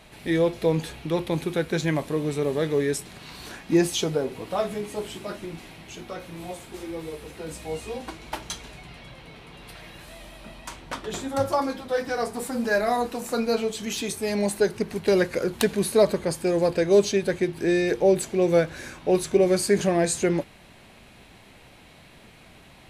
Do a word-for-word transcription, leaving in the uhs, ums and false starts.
i odtąd, dotąd tutaj też nie ma progu zerowego, jest, jest siodełko, tak? Więc to przy takim, przy takim mostku wygląda to w ten sposób. Jeśli wracamy tutaj teraz do fendera, no to w fenderze oczywiście istnieje mostek typu, tele, typu stratocasterowatego, czyli takie y, oldschoolowe, oldschoolowe synchronized